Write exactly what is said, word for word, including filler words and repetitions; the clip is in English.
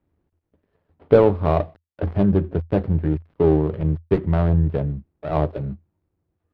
Bill Hart attended the secondary school in Sigmaringen, Baden.